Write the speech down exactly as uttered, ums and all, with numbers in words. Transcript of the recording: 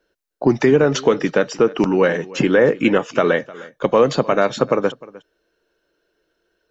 Conté grans quantitats de toluè, xilè i naftalè, que poden separar-se per descomptat.